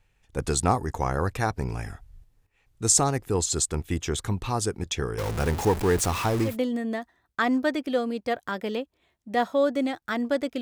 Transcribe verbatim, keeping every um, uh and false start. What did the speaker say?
that does not require a capping layer. The Sonic Fill system features composite material that incorporates a highly ഹെഡിൽ നിന്ന് അൻപത് kilometre അകലെ ദഹോദിന് അൻപത്